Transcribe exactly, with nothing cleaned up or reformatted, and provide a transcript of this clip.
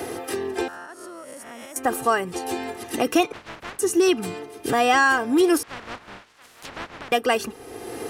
Bester Freund. Er kennt das Leben. Naja, minus dergleichen.